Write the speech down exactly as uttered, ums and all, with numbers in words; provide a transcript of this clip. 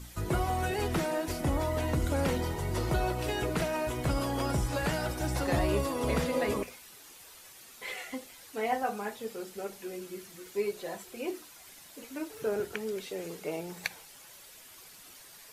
Guys, I feel like my other mattress was not doing this buffet justice. It looks so, let me show you guys.